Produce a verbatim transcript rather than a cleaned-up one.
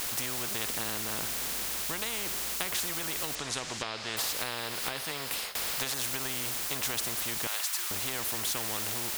deal with it. And uh, Renee actually really opens up about this, and I think this is really interesting for you guys to hear from someone who